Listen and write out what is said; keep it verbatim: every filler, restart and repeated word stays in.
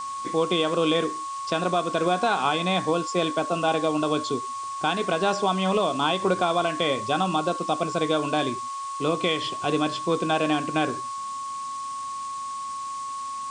పోటీ ఎవరూ లేరు. చంద్రబాబు తరువాత ఆయనే హోల్సేల్ పెత్తందారిగా ఉండవచ్చు. కానీ ప్రజాస్వామ్యంలో నాయకుడు కావాలంటే జనం మద్దతు తప్పనిసరిగా ఉండాలి. లోకేష్ అది మర్చిపోతున్నారని అంటున్నారు.